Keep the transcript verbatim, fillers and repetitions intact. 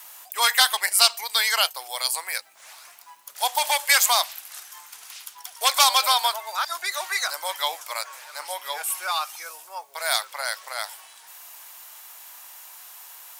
Ой, kako mi je sad trudno igrat ovo, razumijet? Op, op, op, bjež vam! Od vam, od vam, od... Hajde, ubi ga, ubi ga! Ne mogu ga uprat, ne mogu ga uprat. Jesu jak, jel mogu... Prejak, prejak, prejak.